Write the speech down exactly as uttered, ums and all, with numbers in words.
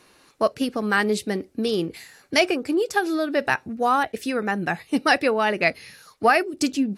what people management mean. Megan, can you tell us a little bit about why, if you remember, it might be a while ago, why did you